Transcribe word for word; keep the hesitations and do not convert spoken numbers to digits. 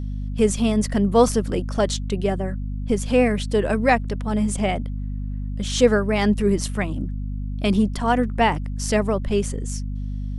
His hands convulsively clutched together. His hair stood erect upon his head. A shiver ran through his frame, and he tottered back several paces.